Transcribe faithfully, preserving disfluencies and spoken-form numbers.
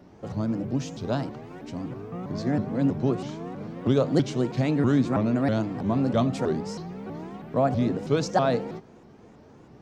At home in the bush today, John, because we're in, we're in the bush. We got literally kangaroos running around among the gum trees. Right here, the first day